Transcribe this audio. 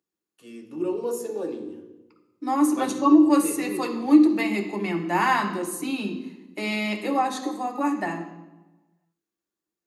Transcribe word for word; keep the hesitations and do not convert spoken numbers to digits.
que dura uma semaninha. Nossa, mas Mas como você foi terrível. muito bem recomendado, assim, é, eu acho que eu vou aguardar.